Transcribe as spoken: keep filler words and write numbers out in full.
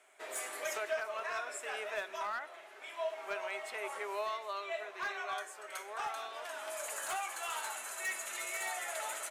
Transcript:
So come with us, Eve and Mark, when we take you all over the U S and the world.